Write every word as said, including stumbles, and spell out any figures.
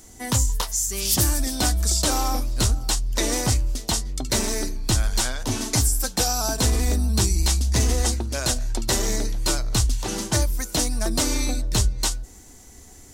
Shining like a star. Huh? Eh, eh. Uh-huh. It's the God in me. Eh, uh, eh, uh. Everything I need.